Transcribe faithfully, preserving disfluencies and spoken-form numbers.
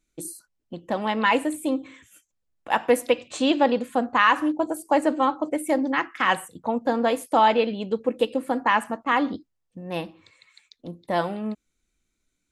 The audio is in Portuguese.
isso. Então, é mais assim, a perspectiva ali do fantasma enquanto as coisas vão acontecendo na casa e contando a história ali do porquê que o fantasma tá ali, né? Então,